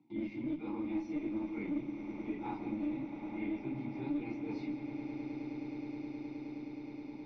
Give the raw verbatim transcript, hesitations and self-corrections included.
Il finit par remercier les employés, les partenaires et les auditeurs de la station.